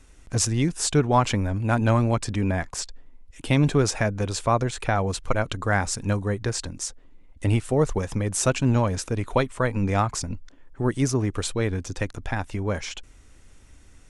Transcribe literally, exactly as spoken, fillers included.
As the youth stood watching them, not knowing what to do next, it came into his head that his father's cow was put out to grass at no great distance, and he forthwith made such a noise that he quite frightened the oxen, who were easily persuaded to take the path he wished.